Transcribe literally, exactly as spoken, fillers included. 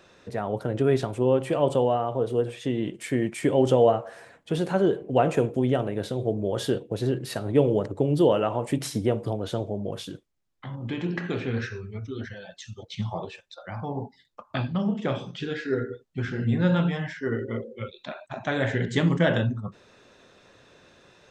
这样我可能就会想说去澳洲啊，或者说去去去欧洲啊，就是它是完全不一样的一个生活模式。我是想用我的工作，然后去体验不同的生活模式。嗯，对，这个这个确实是，我觉得这个是挺个挺好的选择。然后，哎，那我比较好奇的是，就是您在那边是呃呃大大大概是柬埔寨的那个